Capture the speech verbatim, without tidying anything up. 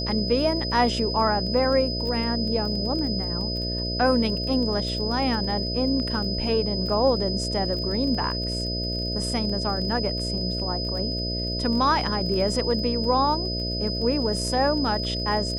And being as you are a very grand young woman now, owning English land and income paid in gold instead of greenbacks, the same as our Nugget seems likely, to my ideas it would be wrong if we was so much as